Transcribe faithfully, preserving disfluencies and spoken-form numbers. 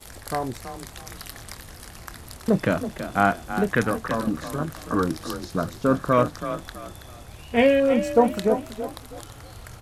Com. Flickr at flickr dot com slash groups slash Jodcast. And don't forget